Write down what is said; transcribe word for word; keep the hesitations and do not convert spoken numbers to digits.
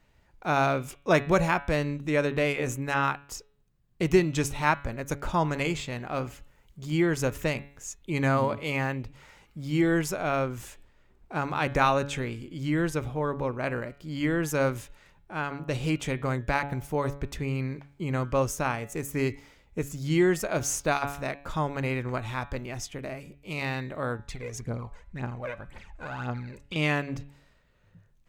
of like what happened the other day is not, it didn't just happen. It's a culmination of years of things, you know, mm-hmm. and years of um, idolatry, years of horrible rhetoric, years of um, the hatred going back and forth between, you know, both sides. It's the, it's years of stuff that culminated in what happened yesterday and, or two days ago now, whatever. Um, and